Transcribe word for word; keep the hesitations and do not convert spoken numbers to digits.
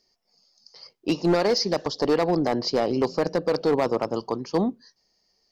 Ignore si la posterior abundància i l'oferta pertorbadora del consum